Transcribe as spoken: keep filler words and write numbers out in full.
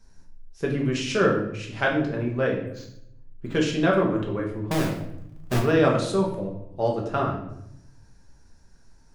said he was sure she hadn't any legs, because she never went away from home and lay on a sofa all the time.